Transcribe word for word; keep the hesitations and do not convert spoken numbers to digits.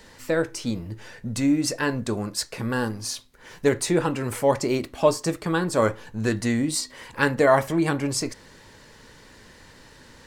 thirteen do's and don'ts commands. There are two hundred forty-eight positive commands, or the do's, and there are three hundred sixty